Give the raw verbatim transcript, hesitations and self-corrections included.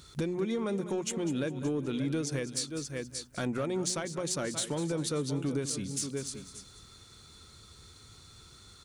Then William and the coachman let go the leaders' heads, and running side by side swung themselves into their seats.